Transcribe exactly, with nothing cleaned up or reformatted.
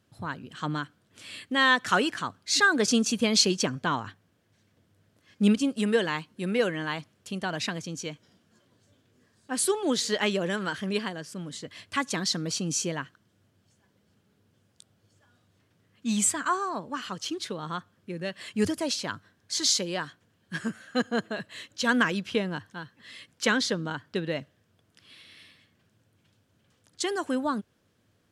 话语，好吗？那考一考，上个星期天谁讲道啊？你们今有没有来？有没有人来听到了？上个星期啊，苏牧师，哎，有人嘛，很厉害了。苏牧师他讲什么信息啦？以撒哦，哇，好清楚啊哈！有的有的在想是谁啊？讲哪一篇啊？啊，讲什么？对不对？真的会忘